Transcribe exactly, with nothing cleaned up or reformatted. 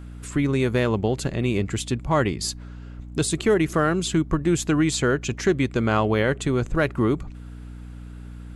freely available to any interested parties. The security firms who produce the research attribute the malware to a threat group